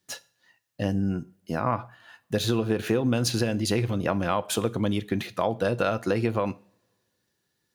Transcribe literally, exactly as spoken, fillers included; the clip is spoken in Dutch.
En ja, er zullen weer veel mensen zijn die zeggen van ja, maar ja, op zulke manier kun je het altijd uitleggen van